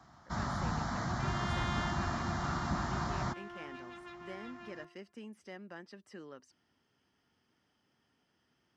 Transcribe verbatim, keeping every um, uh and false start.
And candles. Then get a fifteen stem bunch of tulips.